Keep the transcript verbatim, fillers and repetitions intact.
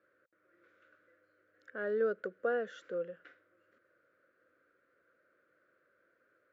але тупая что ли